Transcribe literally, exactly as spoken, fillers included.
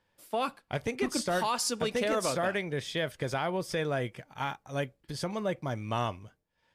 fuck? I think Who it's could start, possibly I think care it's about starting that? to shift because I will say, like, I, like someone like my mom,